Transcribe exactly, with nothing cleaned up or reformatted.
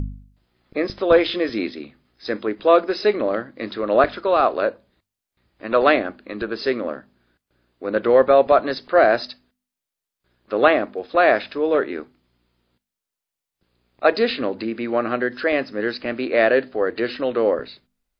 Installation is easy. Simply plug the signaler into an electrical outlet and a lamp into the signaler. When the doorbell button is pressed, the lamp will flash to alert you. Additional D B one hundred transmitters can be added for additional doors.